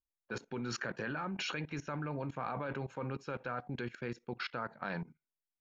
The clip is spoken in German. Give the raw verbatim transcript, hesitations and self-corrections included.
Das Bundeskartellamt schränkt die Sammlung und Verarbeitung von Nutzerdaten durch Facebook stark ein.